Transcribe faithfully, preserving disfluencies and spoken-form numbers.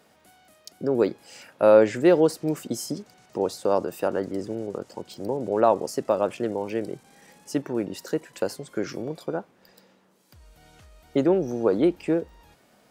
Donc vous voyez, euh, je vais re-smooth ici, pour histoire de faire la liaison euh, tranquillement. Bon l'arbre, c'est pas grave, je l'ai mangé, mais c'est pour illustrer de toute façon ce que je vous montre là. Et donc vous voyez que